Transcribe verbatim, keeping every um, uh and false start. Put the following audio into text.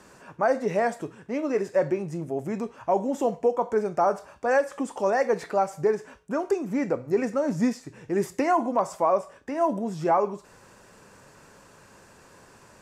Mas de resto, nenhum deles é bem desenvolvido, alguns são pouco apresentados, parece que os colegas de classe deles não têm vida, eles não existem, eles têm algumas falas, têm alguns diálogos,